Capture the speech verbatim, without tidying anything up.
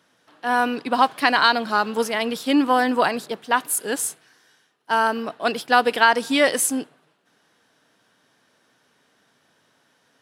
ähm, überhaupt keine Ahnung haben, wo sie eigentlich hinwollen, wo eigentlich ihr Platz ist. Ähm, und ich glaube, gerade hier ist ein